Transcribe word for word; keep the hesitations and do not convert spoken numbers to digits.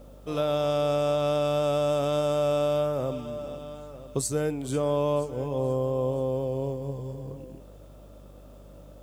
حسین جان